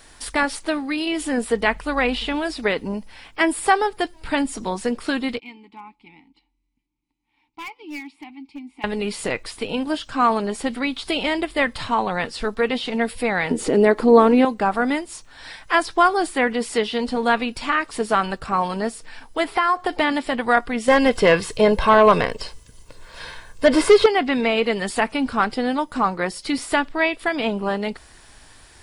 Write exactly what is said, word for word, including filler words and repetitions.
discuss the reasons the Declaration was written and some of the principles included in the document. By the year seventeen seventy-six, the English colonists had reached the end of their tolerance for British interference in their colonial governments, as well as their decision to levy taxes on the colonists without the benefit of representatives in Parliament. The decision had been made in the Second Continental Congress to separate from England and